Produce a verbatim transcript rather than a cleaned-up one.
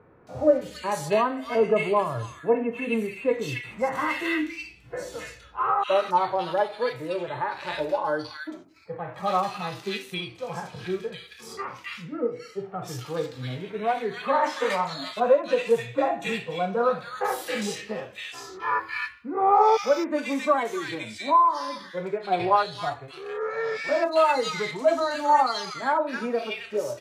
Please add one egg of lard. What are you feeding these chickens? You happy? Starting off on the right foot here with a half cup of lard. If I cut off my feet, do you still have to do this? This stuff is great, you know. You can run your tractor on it. What is it with dead people and they're infected with this? What do you think we fry these in? Lard. Let me get my lard bucket. Red large with liver and lard. Now we heat up a skillet.